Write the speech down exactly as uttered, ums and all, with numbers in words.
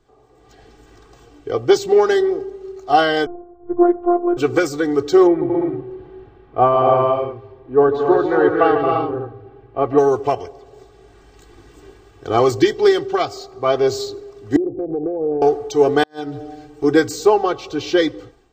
Yeah, this morning, I had the great privilege of visiting the tomb of your extraordinary founder of your republic. And I was deeply impressed by this beautiful memorial to a man who did so much to shape